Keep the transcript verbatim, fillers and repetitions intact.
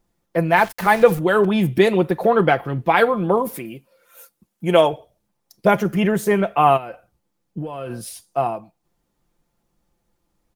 And that's kind of where we've been with the cornerback room. Byron Murphy, you know, Patrick Peterson uh, was um,